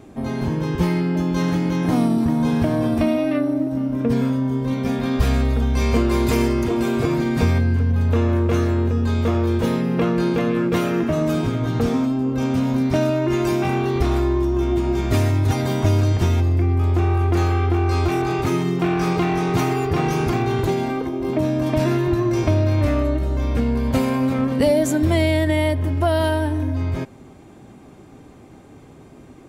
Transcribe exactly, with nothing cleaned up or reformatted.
There's a man at the bar